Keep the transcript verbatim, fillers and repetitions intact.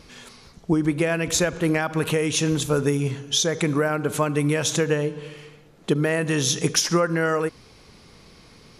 We began accepting applications for the second round of funding yesterday. Demand is extraordinarily